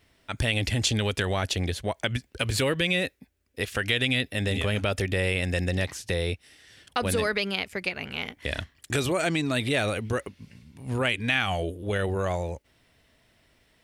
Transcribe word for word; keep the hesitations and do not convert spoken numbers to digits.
I'm paying attention to what they're watching, just wa- ab- absorbing it, forgetting it, and then yeah. going about their day, and then the next day. Absorbing they, it, forgetting it. Yeah. Because, what I mean, like, yeah, like, right now, where we're all